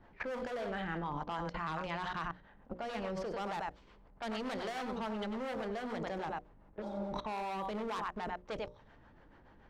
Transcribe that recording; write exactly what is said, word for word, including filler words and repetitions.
คลื่นก็เลยมาหาหมอตอนเช้าเนี้ยแหละค่ะก็ยังรู้สึกว่าแบบตอนนี้เหมือนเริ่มพอมีน้ำมูกมันเริ่มเหมือนจะแบบลงคอเป็นหวัดแบบเจ็บ